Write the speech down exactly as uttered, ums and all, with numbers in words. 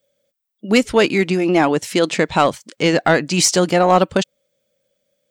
with what you're doing now with Field Trip Health, is, are, do you still get a lot of push?